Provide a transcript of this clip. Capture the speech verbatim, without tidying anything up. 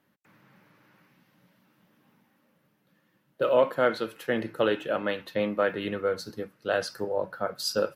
The archives of Trinity College are maintained by the University of Glasgow Archives Service.